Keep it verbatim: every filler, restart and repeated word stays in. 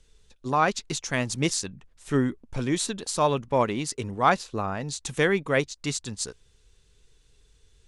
Light is transmitted through pellucid solid bodies in right lines to very great distances.